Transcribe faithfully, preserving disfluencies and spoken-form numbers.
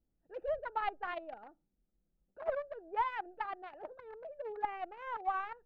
แล้วคิดสบายใจเหรอก็รู้สึกแย่เหมือนกันน่ะแล้วทำไมมันไม่ดูแลแม่วะ